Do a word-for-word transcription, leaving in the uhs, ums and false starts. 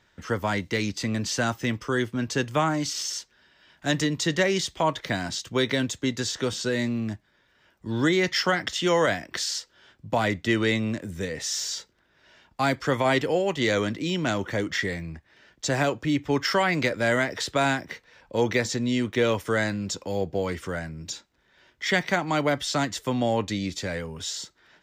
provide dating and self-improvement advice. And in today's podcast, we're going to be discussing Re-Attract Your Ex by doing this. I provide audio and email coaching to help people try and get their ex back or get a new girlfriend or boyfriend. Check out my website for more details.